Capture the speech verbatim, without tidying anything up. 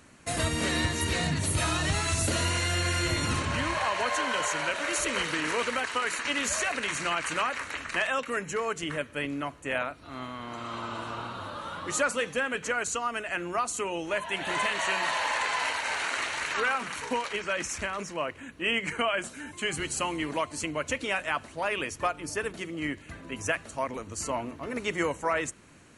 The Celebrity Singing Bee. Welcome back, folks. It is seventies night tonight. Now, Elka and Georgie have been knocked out. Uh... Which does leave Dermot, Joe, Simon and Russell left in contention. Round four is a sounds like. You guys choose which song you would like to sing by checking out our playlist. But instead of giving you the exact title of the song, I'm going to give you a phrase